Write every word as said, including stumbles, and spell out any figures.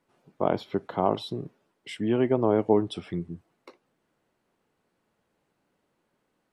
war es für Carlson schwieriger, neue Rollen zu finden.